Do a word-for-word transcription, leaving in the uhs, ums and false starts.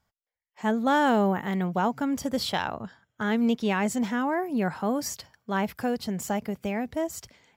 Hello, and welcome to the show. I'm Nikki Eisenhower, your host, life coach, and psychotherapist,